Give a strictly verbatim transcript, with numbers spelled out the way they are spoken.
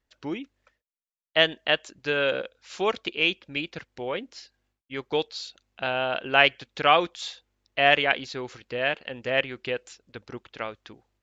buoy. And at the forty-eight meter point, you got uh, like the trout area is over there, and there you get the brook trout too.